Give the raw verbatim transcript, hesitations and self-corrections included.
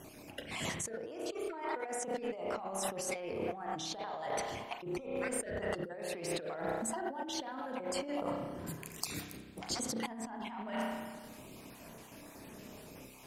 So if you find a recipe that calls for, say, one shallot, you pick this up at the grocery store, is that one shallot or two? It just depends on how much